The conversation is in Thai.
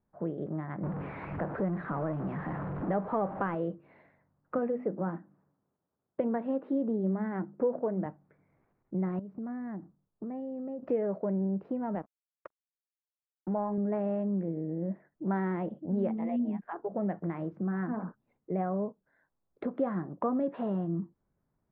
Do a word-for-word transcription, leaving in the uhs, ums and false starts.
คุยงานกับเพื่อนเขาอะไรเงี้ยค่ะแล้วพอไปก็รู้สึกว่าเป็นประเทศที่ดีมากผู้คนแบบ nice มากไม่ไม่เจอคนที่มาแบบมองแรงหรือมาเหยียดอะไรเงี้ยค่ะผู้คนแบบ nice มากแล้วทุกอย่างก็ไม่แพง